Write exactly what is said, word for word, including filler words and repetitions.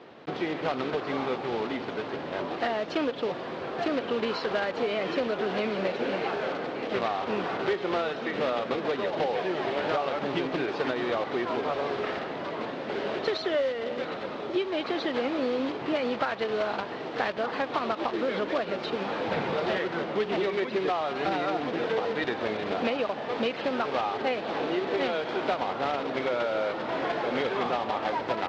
这一票能够经得住历史的检验吗？呃，经得住，经得住历史的检验，经得住人民的检验，是吧？嗯。为什么这个文革以后到了重新制，现在又要恢复呢？这是因为这是人民愿意把这个改革开放的好日子过下去嘛。你有没有听到人民反对的声音呢？没有，没听到。是吧？对。您这个是在网上那个没有听到吗？还是在哪？